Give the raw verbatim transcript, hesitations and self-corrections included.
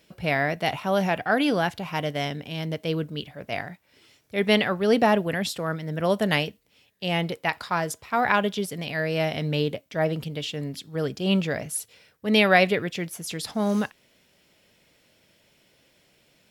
pair that Hela had already left ahead of them and that they would meet her there. There had been a really bad winter storm in the middle of the night, and that caused power outages in the area and made driving conditions really dangerous. When they arrived at Richard's sister's home,